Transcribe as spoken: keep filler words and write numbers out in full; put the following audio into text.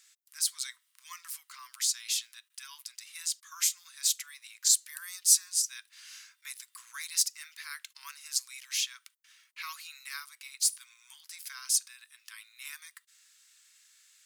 This was a wonderful conversation that delved into his personal history, the experiences that made the greatest impact on his leadership, how he navigates the multifaceted and dynamic